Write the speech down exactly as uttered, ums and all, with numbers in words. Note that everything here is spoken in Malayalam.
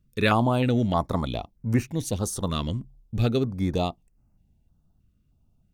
രാമായണവും മാത്രമല്ല, വിഷ്ണു സഹസ്രനാമം, ഭഗവദ്ഗീത